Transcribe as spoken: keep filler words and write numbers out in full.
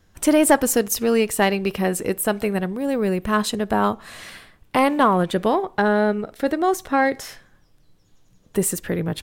Today's episode is really exciting because it's something that I'm really, really passionate about and knowledgeable. Um, for the most part, this is pretty much